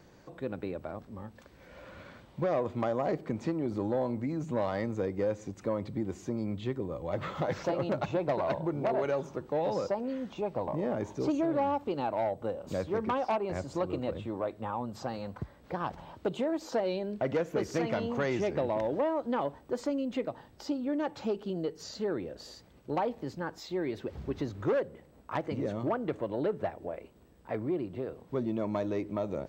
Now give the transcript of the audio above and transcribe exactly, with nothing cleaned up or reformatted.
going to be about, Mark? Well, if my life continues along these lines, I guess it's going to be the singing gigolo. I, I singing gigolo. I wouldn't what know what else to call the it. Singing gigolo. Yeah, I still See, sing. You're laughing at all this. You're, my audience absolutely. is looking at you right now and saying, God, but you're saying I guess they the think I'm crazy. Gigolo. Well, no, the singing gigolo. See, you're not taking it serious. Life is not serious, which is good. I think yeah. it's wonderful to live that way. I really do. Well, you know, my late mother